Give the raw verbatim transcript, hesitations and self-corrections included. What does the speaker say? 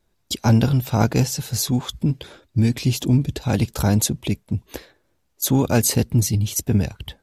Die anderen Fahrgäste versuchten, möglichst unbeteiligt dreinzublicken, so als hätten sie nichts bemerkt.